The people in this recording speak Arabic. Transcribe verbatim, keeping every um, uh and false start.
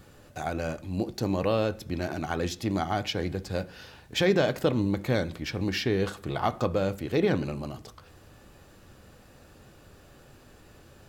على مؤتمرات، بناء على اجتماعات شهدتها شهدها أكثر من مكان، في شرم الشيخ، في العقبة، في غيرها من المناطق.